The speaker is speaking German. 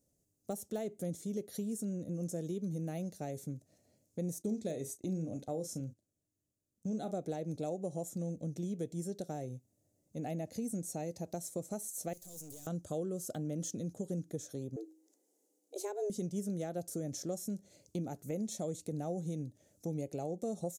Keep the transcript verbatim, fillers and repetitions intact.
Was bleibt, wenn viele Krisen in unser Leben hineingreifen, wenn es dunkler ist, innen und außen? Nun aber bleiben Glaube, Hoffnung und Liebe, diese drei. In einer Krisenzeit hat das vor fast zweitausend Jahren Paulus an Menschen in Korinth geschrieben. Ich habe mich in diesem Jahr dazu entschlossen, im Advent schaue ich genau hin, wo mir Glaube, Hoffnung